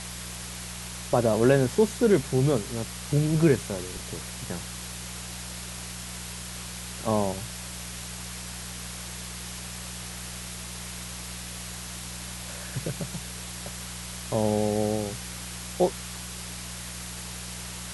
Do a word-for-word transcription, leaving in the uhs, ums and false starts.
맞아. 원래는 소스를 부으면 그냥 동그랬어야 돼, 이렇게. 그냥. 어, 어, 어,